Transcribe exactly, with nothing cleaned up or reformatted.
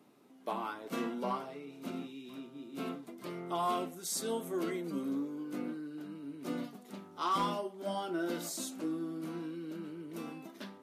By the light of the silvery moon, I wanna spoon